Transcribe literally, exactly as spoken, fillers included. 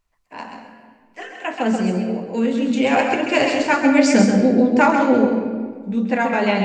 Ah, dá para fazer. Hoje em dia é aquilo que a gente está conversando. O, o tal do, do trabalhar